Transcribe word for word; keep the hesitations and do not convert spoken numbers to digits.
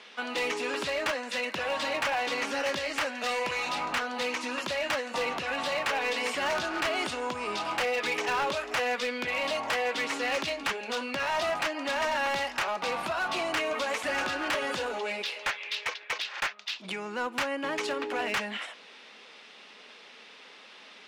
Monday, Tuesday, Wednesday, Thursday, Friday, Saturday, Sunday a week. Monday, Tuesday, Wednesday, Thursday, Friday, seven days a week. Every hour, every minute, every second, you know, night after night, I'll be fucking you right seven days a week. You love when I jump right in.